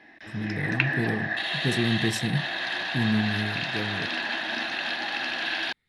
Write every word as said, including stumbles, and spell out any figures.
recomendaron, pero pues la empecé y no me llamó